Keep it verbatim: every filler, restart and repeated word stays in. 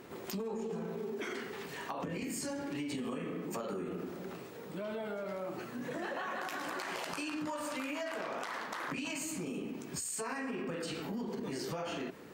Нужно облиться ледяной водой. И после этого песни сами потекут из вашей